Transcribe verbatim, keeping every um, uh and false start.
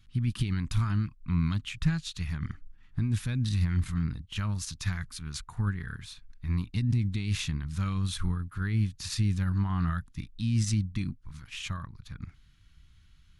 He became in time much attached to him, and defended him from the jealous attacks of his courtiers, and the indignation of those who were grieved to see their monarch the easy dupe of a charlatan.